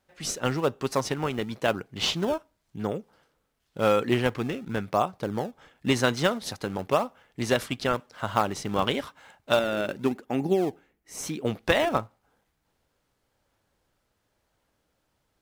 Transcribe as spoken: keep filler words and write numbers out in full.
puisse un jour être potentiellement inhabitable. Les Chinois? Non. Euh, les Japonais? Même pas, tellement. Les Indiens? Certainement pas. Les Africains? Haha, laissez-moi rire. Euh, donc, en gros, si on perd,